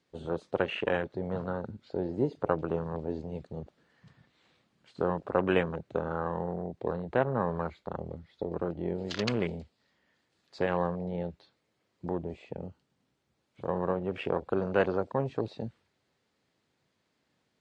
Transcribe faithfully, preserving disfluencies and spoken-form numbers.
застращают именно, что здесь проблемы возникнут, что проблемы-то у планетарного масштаба, что вроде у Земли в целом нет будущего, что вроде все, календарь закончился.